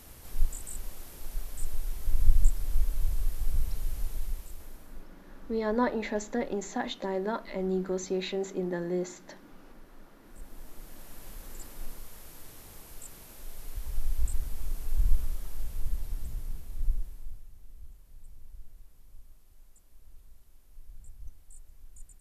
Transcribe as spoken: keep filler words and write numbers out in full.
We are not interested in such dialogue and negotiations in the least.